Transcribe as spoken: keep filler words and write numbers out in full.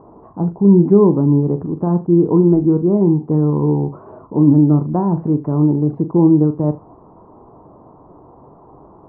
alcuni giovani reclutati o in Medio Oriente o, o nel Nord Africa o nelle seconde o terze